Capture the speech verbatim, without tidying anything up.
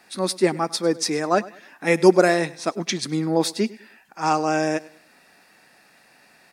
a mať svoje ciele a je dobré sa učiť z minulosti, ale